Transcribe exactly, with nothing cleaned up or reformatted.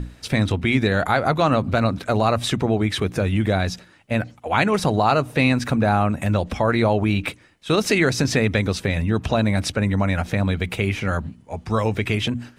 fans will be there. I, I've gone to, been on a lot of Super Bowl weeks with uh, you guys, and I notice a lot of fans come down and they'll party all week. So let's say you're a Cincinnati Bengals fan and you're planning on spending your money on a family vacation or a bro vacation.